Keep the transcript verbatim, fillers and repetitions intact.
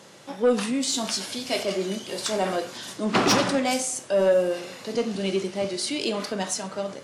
Revue scientifique, académique sur la mode. Donc je te laisse euh, peut-être nous donner des détails dessus et on te remercie encore